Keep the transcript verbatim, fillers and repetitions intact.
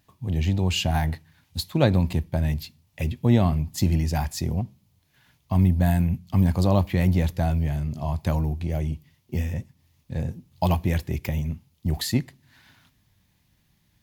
hogy a zsidóság az tulajdonképpen egy, egy olyan civilizáció, amiben, aminek az alapja egyértelműen a teológiai eh, eh, alapértékein nyugszik.